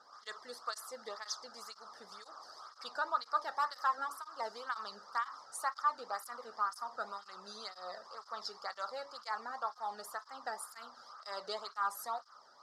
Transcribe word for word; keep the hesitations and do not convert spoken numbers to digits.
le plus possible de rajouter des égouts pluviaux. Puis comme on n'est pas capable de faire l'ensemble de la ville en même temps, ça prend des bassins de rétention comme on a mis euh, au coin de Gilles Cadoret également. Donc, on a certains bassins euh, de rétention